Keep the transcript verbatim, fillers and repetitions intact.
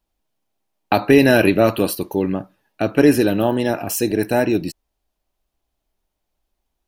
Appena arrivato a Stoccolma, apprese la nomina a segretario di